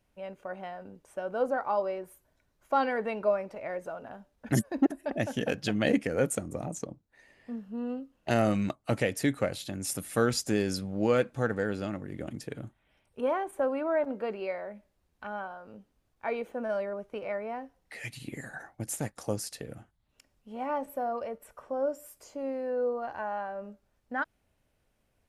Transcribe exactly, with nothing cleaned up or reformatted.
and for him. So those are always funner than going to Arizona. Yeah, Jamaica. That sounds awesome. Mm-hmm. Um, okay, two questions. The first is, what part of Arizona were you going to? Yeah, so we were in Goodyear. Um, are you familiar with the area? Goodyear. What's that close to? Yeah, so it's close to um, not